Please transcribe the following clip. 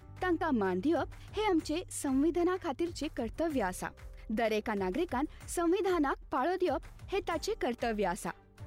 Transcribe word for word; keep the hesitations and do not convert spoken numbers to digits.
तांकां मान दिवप हे आमचे संविधाना खातीरचे कर्तव्य आसा. दरेका नागरिकान संविधानाक पाळो दिवप हे ताचे कर्तव्य आसा.